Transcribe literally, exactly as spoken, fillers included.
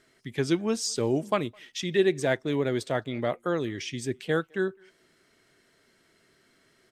because it was so funny. She did exactly what I was talking about earlier. She's a character